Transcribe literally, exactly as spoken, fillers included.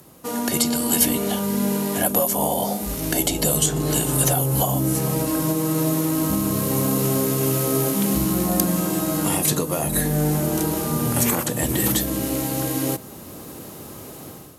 Pity the living, and above all, pity those who live without love. I have to go back. I've got to end it.